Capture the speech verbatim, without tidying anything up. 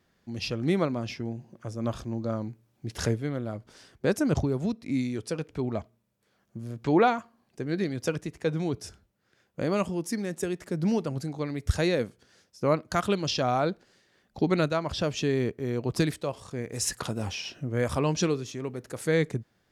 משלמים על משהו, אז אנחנו גם מתחייבים אליו. בעצם מחויבות היא יוצרת פעולה. ופעולה, אתם יודעים, יוצרת התקדמות. ואם אנחנו רוצים לייצר התקדמות, אנחנו רוצים כל הזמן להתחייב. זאת אומרת, כך למשל, קחו בן אדם עכשיו שרוצה לפתוח עסק חדש, והחלום שלו זה שיהיה לו בית קפה,